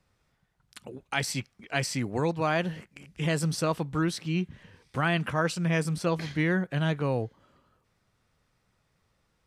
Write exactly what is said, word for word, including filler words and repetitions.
I see I see Worldwide has himself a brewski. Brian Carson has himself a beer, and I go,